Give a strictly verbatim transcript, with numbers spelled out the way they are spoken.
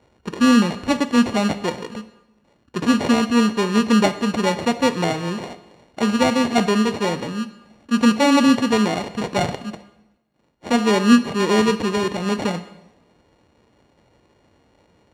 The team made perfect and planned forward. The two champions were reconducted to their separate lanes, as the others had been before them, in conformity to the laws prescribed. Several youths were ordered to wait on the judge.